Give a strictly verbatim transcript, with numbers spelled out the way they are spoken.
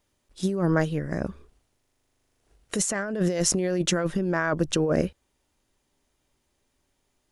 You are my hero." The sound of this nearly drove him mad with joy.